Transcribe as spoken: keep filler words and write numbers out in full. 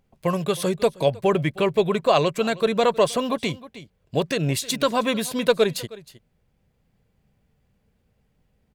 ଆପଣଙ୍କ ସହିତ କପବୋର୍ଡ ବିକଳ୍ପଗୁଡ଼ିକ ଆଲୋଚନା କରିବାର ପ୍ରସଙ୍ଗଟି ମୋତେ ନିଶ୍ଚିତ ଭାବେ ବିସ୍ମିତ କରିଛି।